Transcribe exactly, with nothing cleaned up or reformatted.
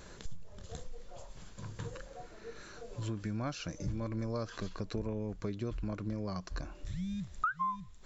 зубы маша и мармеладка которого пойдет мармеладка